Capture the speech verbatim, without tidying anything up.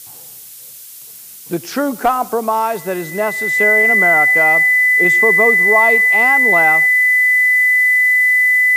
The true compromise that is necessary in America is for both right and left